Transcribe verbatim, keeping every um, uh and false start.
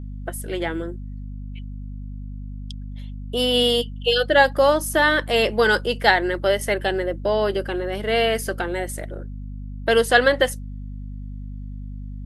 así le llaman. Y, y otra cosa, eh, bueno, y carne, puede ser carne de pollo, carne de res o carne de cerdo. Pero usualmente es